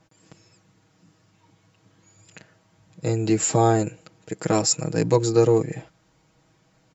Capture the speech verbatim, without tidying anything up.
andy fine прекрасно дай бог здоровья